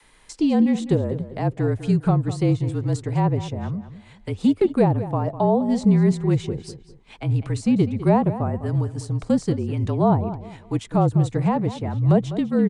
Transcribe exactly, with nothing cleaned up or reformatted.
He understood, after a few conversations with Mister Havisham, that he could gratify all his nearest wishes, and he proceeded to gratify them with a simplicity and delight which caused Mister Havisham much diversion.